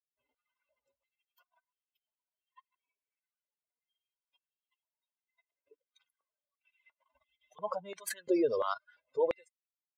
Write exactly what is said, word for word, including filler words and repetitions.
この亀戸線というのは、東武鉄